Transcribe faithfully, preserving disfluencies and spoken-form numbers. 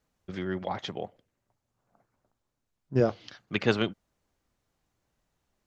movie rewatchable. Yeah, because we